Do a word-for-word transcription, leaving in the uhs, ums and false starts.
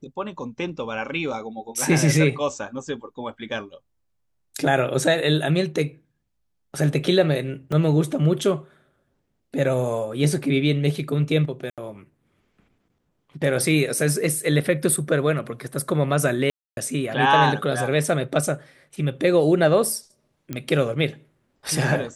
te pone contento para arriba, como con Sí, ganas de sí, hacer sí. cosas, no sé por cómo explicarlo. Claro, o sea, el, a mí el, te, o sea, el tequila me- no me gusta mucho, pero, y eso que viví en México un tiempo, pero, pero sí, o sea, es, es- el efecto es súper bueno porque estás como más alegre, así. A mí también Claro, con la claro. cerveza me pasa, si me pego una, dos, me quiero dormir. O Claro, sea,